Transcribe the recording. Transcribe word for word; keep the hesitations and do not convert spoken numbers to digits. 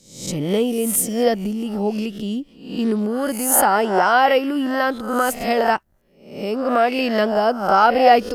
ಚೆನ್ನೈಲಿಂದ ಸೀದಾ ದಿಲ್ಲಿಗೆ ಹೋಗ್ಲಿಕ್ಕಿ ಇನ್ನು ಮೂರ್ ದಿವ್ಸ ಯಾ ರೈಲೂ ಇಲ್ಲ ಅಂತ ಗುಮಾಸ್ತ ಹೇಳ್ದ. ಹೆಂಗ್ ಮಾಡ್ಲಿ ನಂಗ ಗಾಬ್ರಿ ಆಯ್ತು.